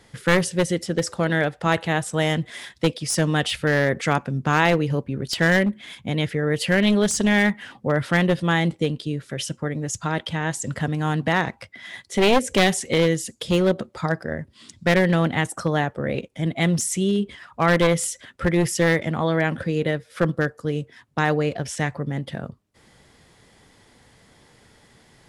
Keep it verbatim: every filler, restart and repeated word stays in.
first visit to this corner of podcast land. Thank you so much for dropping by. We hope you return. And if you're a returning listener or a friend of mine, thank you for supporting this podcast and coming on back. Today's guest is Caleb Parker, better known as Collaborate, an M C, artist, producer, and all-around creative from Berkeley by way of Sacramento.